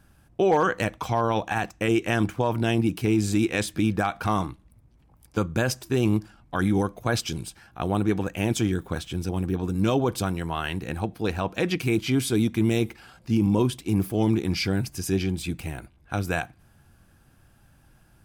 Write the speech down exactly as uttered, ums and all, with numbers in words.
or at carl at a m twelve ninety k z s b dot com. The best thing are your questions. I want to be able to answer your questions. I want to be able to know what's on your mind and hopefully help educate you so you can make the most informed insurance decisions you can. How's that?